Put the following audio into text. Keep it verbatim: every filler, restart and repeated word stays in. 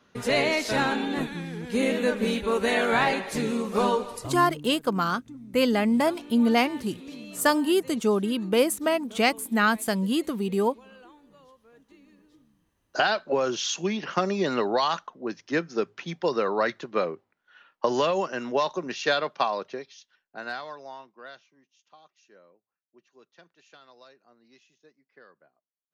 ચાર એકમાં તે લંડન, ઇંગ્લેન્ડથી સંગીત જોડી બેસમેન્ટ જેક્સના સંગીત video That was Sweet Honey in the Rock with Give the People Their Right to Vote. Hello and welcome to Shadow Politics, an hour-long grassroots talk show which will attempt to shine a light on the issues that you care about.